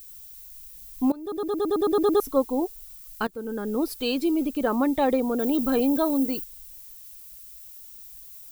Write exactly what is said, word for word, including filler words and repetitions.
ముందుకోకు. అతను నన్ను స్టేజి మీదికి రమ్మంటాడేమోనని భయంగా ఉంది.